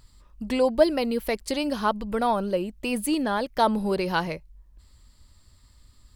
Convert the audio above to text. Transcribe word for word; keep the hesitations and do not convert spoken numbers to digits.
Global manufacturing ਹੱਬ ਬਣਾਉਣ ਲਈ ਤੇਜ਼ੀ ਨਾਲ ਕੰਮ ਹੋ ਰਿਹਾ ਹੈ।